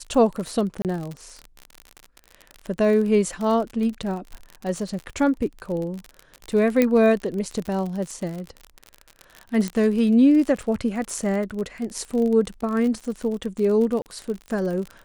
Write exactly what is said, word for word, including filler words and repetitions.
talk of something else. For though his heart leaped up, as at a trumpet call, to every word that Mister Bell had said, and though he knew that what he had said would henceforward bind the thought of the old Oxford fellow